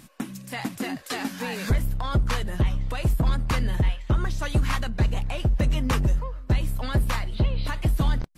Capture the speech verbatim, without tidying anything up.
Tap, tap, tap, beat. Wrist on glitter, waist on thinner. I'ma show you how to bag an eight-figure nigga. Face on zaddy, pockets on